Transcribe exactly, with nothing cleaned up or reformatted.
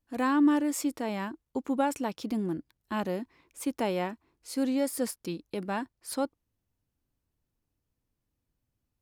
राम आरो सीताया उपवास लाखिदोंमोन, आरो सीताया सूर्य षष्ठी एबा छठ